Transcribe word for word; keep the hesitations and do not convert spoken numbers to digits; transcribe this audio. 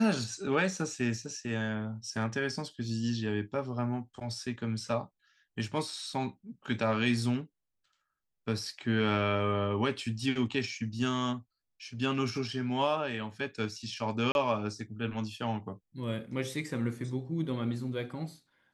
Ah, je- ouais, ça c'est ça c'est euh, c'est intéressant ce que tu dis. J'y avais pas vraiment pensé comme ça, mais je pense sans- que tu as raison parce que euh, ouais, tu te dis ok, je suis bien, je suis bien au chaud chez moi et en fait, euh, si je sors dehors, euh, c'est complètement différent quoi. Ouais, moi je sais que ça me le fait beaucoup dans ma maison de vacances.